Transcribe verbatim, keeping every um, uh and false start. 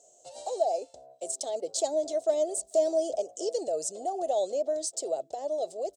Olé! It's time to challenge your friends, family, and even those know-it-all neighbors to a battle of wits